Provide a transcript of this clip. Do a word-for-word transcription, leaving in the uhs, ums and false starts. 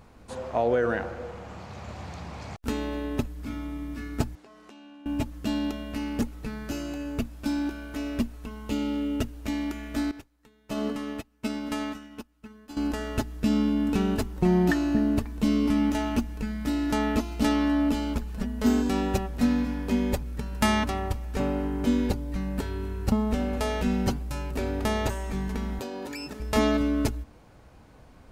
all the way around.